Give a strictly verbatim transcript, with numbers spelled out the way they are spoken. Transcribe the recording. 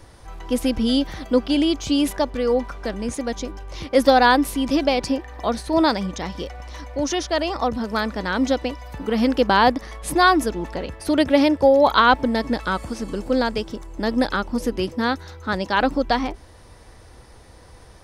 किसी भी नुकीली चीज का प्रयोग करने से बचें। इस दौरान सीधे बैठें और सोना नहीं चाहिए। कोशिश करें और भगवान का नाम जपें। ग्रहण के बाद स्नान जरूर करें। सूर्य ग्रहण को आप नग्न आंखों से बिल्कुल ना देखें। नग्न आंखों से देखना हानिकारक होता है।